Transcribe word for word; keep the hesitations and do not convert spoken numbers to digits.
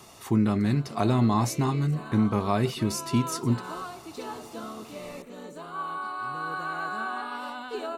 Fundament aller Maßnahmen im Bereich Justiz und